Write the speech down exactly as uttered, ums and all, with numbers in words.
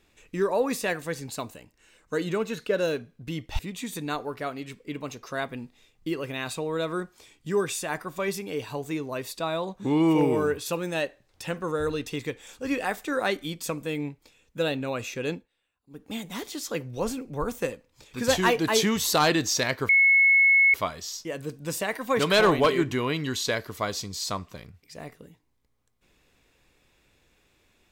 You're always sacrificing something, right? You don't just get to be, if you choose to not work out and eat, eat a bunch of crap and eat like an asshole or whatever, you are sacrificing a healthy lifestyle Ooh. for something that temporarily tastes good. Like, dude, after I eat something that I know I shouldn't, I'm like, man, that just like wasn't worth it. The, two, I, I, the I, two-sided sacrifice. Yeah, the, the sacrifice. No matter coin, what dude. you're doing, you're sacrificing something. Exactly.